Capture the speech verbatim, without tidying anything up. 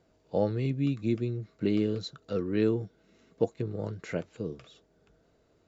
or maybe giving players A real Pokemon trackers